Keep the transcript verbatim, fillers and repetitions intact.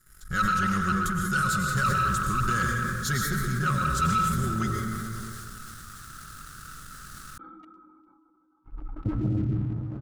Averaging over two thousand calories per day. Save fifty dollars on each four-week.